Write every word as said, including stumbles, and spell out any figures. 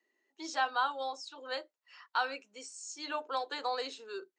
pyjama ou en survêt avec des silos plantés dans les cheveux.